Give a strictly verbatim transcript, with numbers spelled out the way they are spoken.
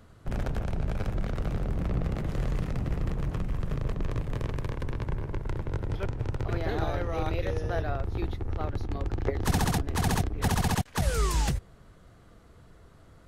Oh yeah, no, they made it so that a uh, huge cloud of smoke appears when it disappears.